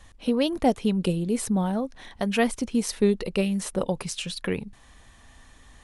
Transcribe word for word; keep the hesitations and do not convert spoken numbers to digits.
He winked at him gaily, smiled, and rested his foot against the orchestra screen.